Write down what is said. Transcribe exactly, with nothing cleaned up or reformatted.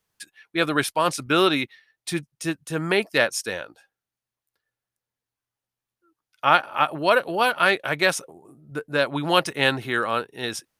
we have the responsibility to to to make that stand. I, I what what I I guess th- that we want to end here on is